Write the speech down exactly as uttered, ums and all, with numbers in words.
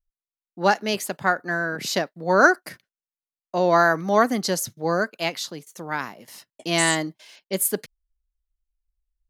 what makes a partnership work, or more than just work, actually thrive. Yes. And it's the